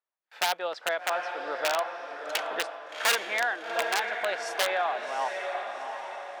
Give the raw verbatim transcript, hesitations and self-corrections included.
Fabulous crab pots with Revell. Just put them here and magically stay on. Well,